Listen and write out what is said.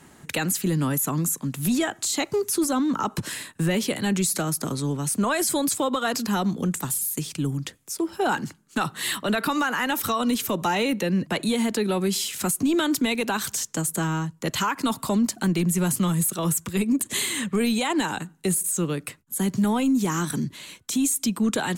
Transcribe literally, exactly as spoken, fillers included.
Ganz viele neue Songs und wir checken zusammen ab, welche Energy Stars da so was Neues für uns vorbereitet haben und was sich lohnt zu hören. Ja, und da kommen wir an einer Frau nicht vorbei, denn bei ihr hätte, glaube ich, fast niemand mehr gedacht, dass da der Tag noch kommt, an dem sie was Neues rausbringt. Rihanna ist zurück. Seit neun Jahren teast die Gute einfach